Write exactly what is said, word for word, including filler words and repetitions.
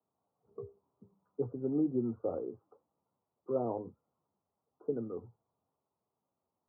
This is a medium-sized brown tinamou.